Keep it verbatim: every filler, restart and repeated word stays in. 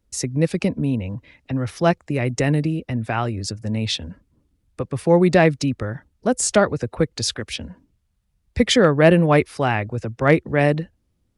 significant meaning and reflect the identity and values of the nation. But before we dive deeper, let's start with a quick description. Picture a red and white flag with a bright red,